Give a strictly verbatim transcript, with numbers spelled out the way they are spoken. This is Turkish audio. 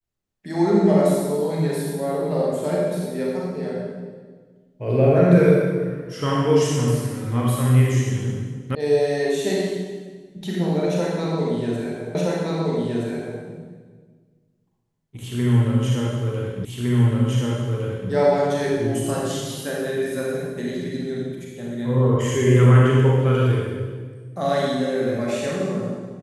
Bir oyun var aslında onu oynayasım vardı da müsait misin? Bir yapak mı ya? Vallahi ben de şu an boşum aslında. Ne yapsam diye düşünüyorum. Ee, şey iki bin onların şarkılarını oynayacağız ya. Şarkılarını oynayacağız ya. iki bin onların şarkıları, iki bin onların şarkıları. Yabancı, nostaljik. Sen de biz zaten deli gibi dinliyorduk küçükken biliyorsun. O şu yabancı popları diyor. Aynen öyle. Başlayalım mı?